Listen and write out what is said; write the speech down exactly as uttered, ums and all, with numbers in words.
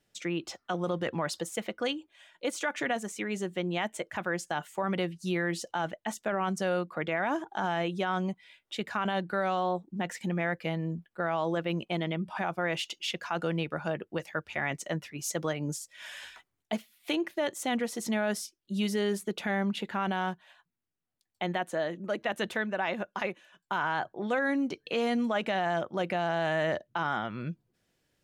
Street a little bit more specifically. It's structured as a series of vignettes. It covers the formative years of Esperanza Cordera, a young Chicana girl, Mexican-American girl living in an impoverished Chicago neighborhood with her parents and three siblings. I think that Sandra Cisneros uses the term Chicana, and that's a like that's a term that I I uh, learned in like a like a um.